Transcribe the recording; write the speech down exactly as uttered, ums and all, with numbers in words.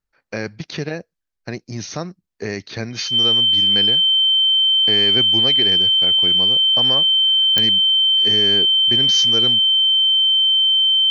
E, bir kere hani insan e, kendi sınırlarını bilmeli e, ve buna göre hedefler koymalı. Ama hani e, benim sınırım